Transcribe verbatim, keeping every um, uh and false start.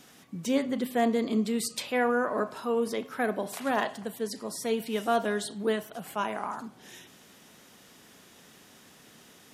Did the defendant induce terror or pose a credible threat to the physical safety of others with a firearm?